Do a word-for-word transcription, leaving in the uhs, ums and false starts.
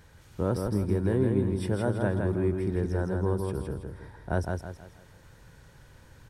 راست میگه، نمیبینی چقدر رنگ روی پیرزنه باز شده؟ از